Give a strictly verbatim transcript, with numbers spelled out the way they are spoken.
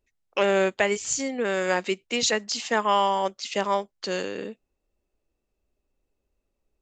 Euh, Palestine euh, avait déjà différents, différentes, euh,